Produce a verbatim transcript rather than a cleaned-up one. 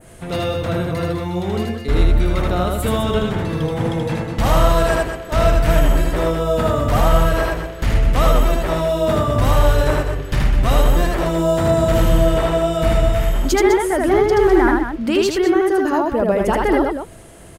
ज्यांना सगळ्यांच्या मनात देशप्रेमाचा भाव प्रबळ जातलो